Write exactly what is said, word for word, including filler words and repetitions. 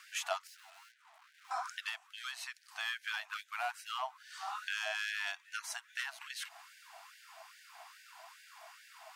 Estado. E depois se teve a inauguração é, da centésima escola.